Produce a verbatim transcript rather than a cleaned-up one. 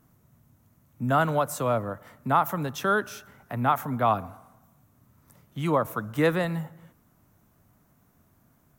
None whatsoever. Not from the church and not from God. You are forgiven.